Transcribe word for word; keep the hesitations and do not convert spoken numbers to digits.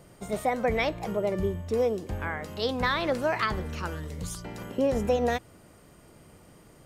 It's December ninth, and we're going to be doing our day nine of our Advent calendars. Here's day nine.